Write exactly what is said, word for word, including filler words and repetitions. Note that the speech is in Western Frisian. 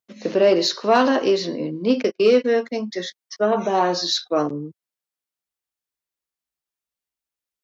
De Brede Skoalle is in unike gearwurking tusken twa basisskoallen.